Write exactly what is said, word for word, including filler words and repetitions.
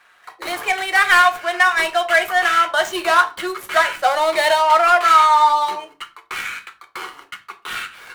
Liz can leave the house with no ankle bracelet on, but she got two stripes, so don't get all wrong.